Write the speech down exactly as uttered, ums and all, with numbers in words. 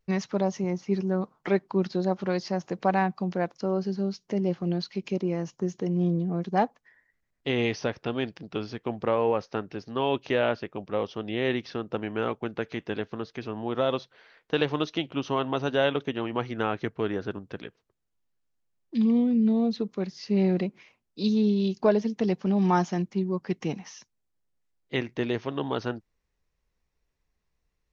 tienes, por así decirlo, recursos, aprovechaste para comprar todos esos teléfonos que querías desde niño, ¿verdad? Exactamente, entonces he comprado bastantes Nokias, he comprado Sony Ericsson, también me he dado cuenta que hay teléfonos que son muy raros, teléfonos que incluso van más allá de lo que yo me imaginaba que podría ser un teléfono. No, no, súper chévere. ¿Y cuál es el teléfono más antiguo que tienes? El teléfono más